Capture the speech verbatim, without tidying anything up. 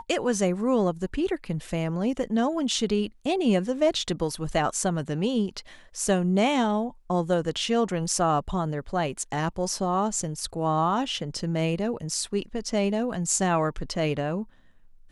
It was a rule of the Peterkin family that no one should eat any of the vegetables without some of the meat, so now, although the children saw upon their plates applesauce and squash and tomato and sweet potato and sour potato,